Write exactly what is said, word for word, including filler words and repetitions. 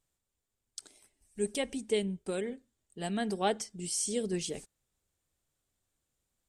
Le capitaine Paul, la main droite du sire de Giac.